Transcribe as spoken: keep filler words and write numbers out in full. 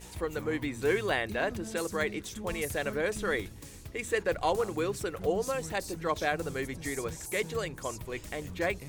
from the movie Zoolander to celebrate its twentieth anniversary. He said that Owen Wilson almost had to drop out of the movie due to a scheduling conflict, and Jake